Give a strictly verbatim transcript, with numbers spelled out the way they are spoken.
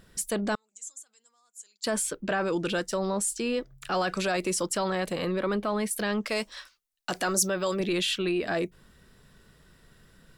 Amsterdamu, kde som sa venovala celý čas práve udržateľnosti, ale akože aj tej sociálnej a tej environmentálnej stránke. A tam sme veľmi riešili aj